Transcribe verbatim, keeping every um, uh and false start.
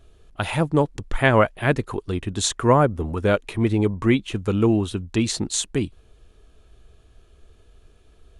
I have not the power adequately to describe them without committing a breach of the laws of decent speech.